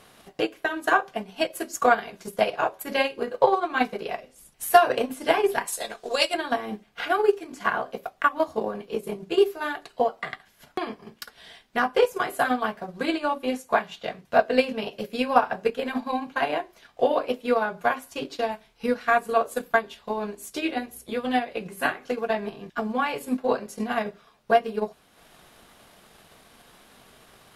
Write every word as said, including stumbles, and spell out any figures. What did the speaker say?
a big thumbs up and hit subscribe to stay up to date with all of my videos. So in today's lesson, we're going to learn how we can tell if our horn is in B flat or F. Hmm. Now this might sound like a really obvious question, but believe me, if you are a beginner horn player or if you are a brass teacher who has lots of French horn students, you'll know exactly what I mean and why it's important to know whether your